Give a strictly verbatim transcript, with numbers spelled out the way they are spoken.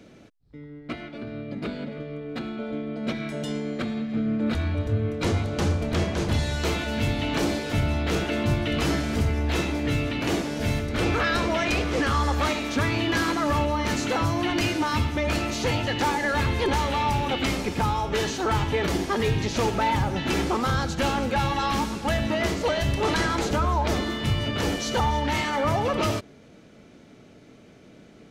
I need you so bad. My mind's done gone off. Flip it, flip. Well, now I'm stoned. Stoned and rolling.